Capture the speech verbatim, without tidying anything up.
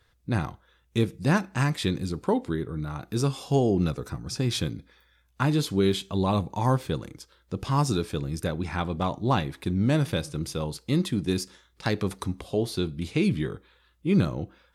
Now, if that action is appropriate or not is a whole nother conversation. I just wish a lot of our feelings, the positive feelings that we have about life, can manifest themselves into this type of compulsive behavior. You know,